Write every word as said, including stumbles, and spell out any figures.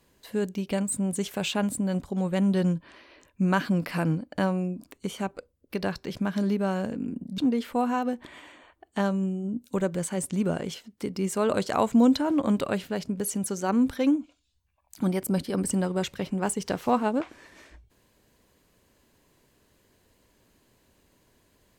für die ganzen sich verschanzenden Promovendinnen machen kann. Ähm, ich habe gedacht, ich mache lieber die, die ich vorhabe. Ähm, oder das heißt lieber, ich, die, die soll euch aufmuntern und euch vielleicht ein bisschen zusammenbringen. Und jetzt möchte ich auch ein bisschen darüber sprechen, was ich da vorhabe.